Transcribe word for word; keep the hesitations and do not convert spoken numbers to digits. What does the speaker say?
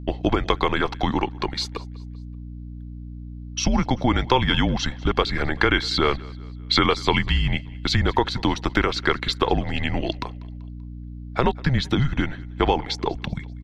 Oven takana jatkui odottamista. Suurikokoinen taljajuusi lepäsi hänen kädessään. Selässä oli viini ja siinä kaksitoista teräskärkistä alumiininuolta. Hän otti niistä yhden ja valmistautui.